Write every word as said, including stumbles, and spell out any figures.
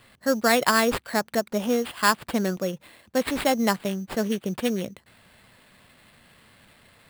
Her bright eyes crept up to his half timidly, but she said nothing, so he continued.